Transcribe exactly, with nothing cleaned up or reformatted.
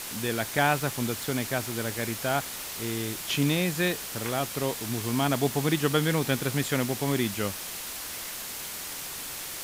della Casa, Fondazione Casa della Carità eh, cinese, tra l'altro musulmana. Buon pomeriggio, benvenuta in trasmissione, buon pomeriggio.